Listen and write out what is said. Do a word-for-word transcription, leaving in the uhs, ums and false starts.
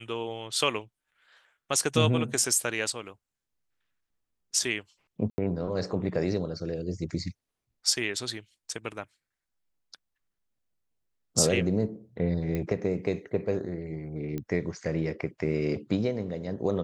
solo. Más que todo por lo que Ujú. se estaría solo. Sí, Ok, no, es complicadísimo, la soledad es difícil. sí, eso sí, sí es verdad. A ver, Sí. dime, eh, ¿qué te, qué, qué pe- eh, te gustaría? ¿Que te pillen engañando? Bueno,